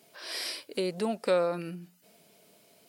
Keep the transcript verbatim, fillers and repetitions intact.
Et donc, euh,